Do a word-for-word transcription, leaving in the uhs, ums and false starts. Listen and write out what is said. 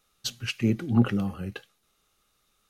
Es besteht Unklarheit.